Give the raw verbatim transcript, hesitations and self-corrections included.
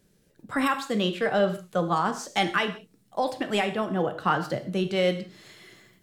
perhaps the nature of the loss. And I ultimately, I don't know what caused it. They did